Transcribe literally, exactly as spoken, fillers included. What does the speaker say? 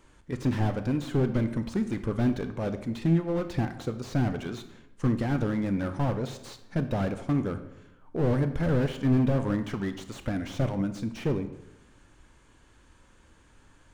its inhabitants, who had been completely prevented by the continual attacks of the savages from gathering in their harvests, had died of hunger, or had perished in endeavoring to reach the Spanish settlements in Chile.